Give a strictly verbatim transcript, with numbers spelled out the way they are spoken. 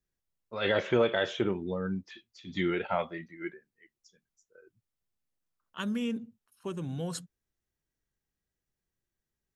Like I feel like I should have learned to, to do it how they do it in Ableton instead. I mean, for the most